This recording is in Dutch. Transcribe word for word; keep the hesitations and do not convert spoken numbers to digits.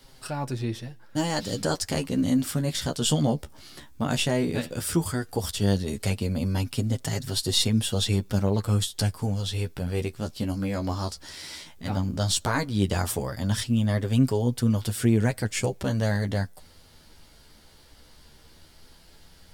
gratis is, hè? Nou ja, dat, kijk, en, en voor niks gaat de zon op. Maar als jij, nee. vroeger kocht je, kijk, in, in mijn kindertijd was de Sims was hip en Rollercoaster Tycoon was hip en weet ik wat je nog meer allemaal had. En ja. dan, dan spaarde je daarvoor. En dan ging je naar de winkel, toen nog de Free Record Shop en daar, daar